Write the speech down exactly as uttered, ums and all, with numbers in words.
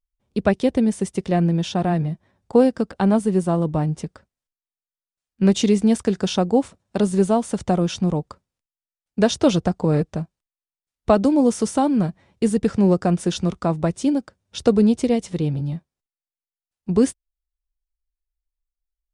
И пакетами со стеклянными шарами, кое-как она завязала бантик. Но через несколько шагов развязался второй шнурок. Да что же такое-то? Подумала Сусанна и запихнула концы шнурка в ботинок, чтобы не терять времени. Быстро